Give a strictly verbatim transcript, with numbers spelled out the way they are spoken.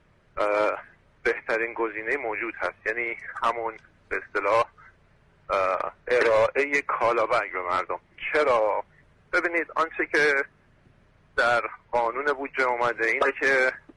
بهترین گزینه موجود هست، یعنی همون به اصطلاح ارائه کالابنک به مردم. چرا؟ ببینید آنچه که در قانون بودجه اومده اینه که